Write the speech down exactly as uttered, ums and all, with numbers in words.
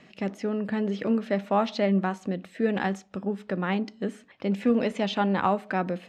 Qualifikationen können sich ungefähr vorstellen, was mit Führen als Beruf gemeint ist. Denn Führung ist ja schon eine Aufgabe